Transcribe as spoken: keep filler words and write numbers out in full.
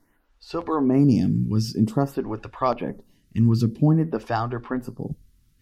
Subramaniam was entrusted with the project and was appointed the founder principal.